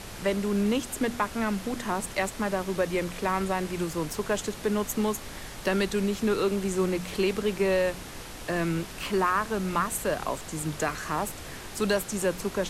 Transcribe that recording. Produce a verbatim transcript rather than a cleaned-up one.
wenn du nichts mit Backen am Hut hast, erstmal darüber dir im Klaren sein, wie du so einen Zuckerstift benutzen musst, damit du nicht nur irgendwie so eine klebrige, ähm, klare Masse auf diesem Dach hast, sodass dieser Zuckerstift